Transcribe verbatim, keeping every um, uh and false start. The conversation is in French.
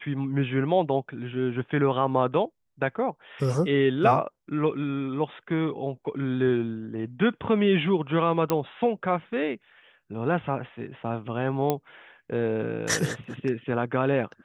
suis musulman, donc je, je fais le ramadan, d'accord? Uhum, Et uhum. là, lo- lorsque on co- le- les deux premiers jours du ramadan sans café, alors là, ça, c'est, ça vraiment, euh, c'est c'est- c'est la galère.